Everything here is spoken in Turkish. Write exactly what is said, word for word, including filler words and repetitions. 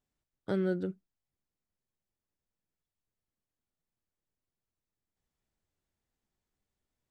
Anladım.